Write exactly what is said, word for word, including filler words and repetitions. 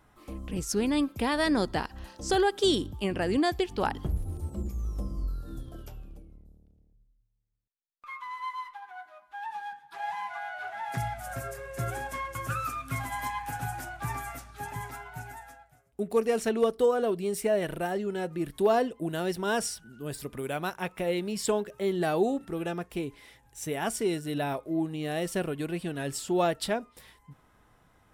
Resuena en cada nota, solo aquí en Radio UNAD Virtual. Un cordial saludo a toda la audiencia de Radio UNAD Virtual. Una vez más, nuestro programa Academy Song en la U, programa que se hace desde la Unidad de Desarrollo Regional Soacha,